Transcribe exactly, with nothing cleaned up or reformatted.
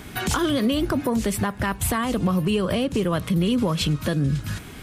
អស់លោកអ្នកនាងកំពុងតែស្ដាប់ការផ្សាយរបស់ V O A ពីរដ្ឋធានី Washington